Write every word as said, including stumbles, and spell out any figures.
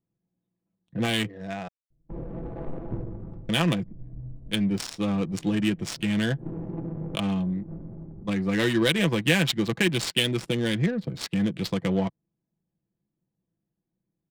And I Yeah. and I and this, uh, this lady at the scanner, um, like, like, "Are you ready?" I was like, "Yeah." And she goes, "Okay, just scan this thing right here." So I scan it just like I walk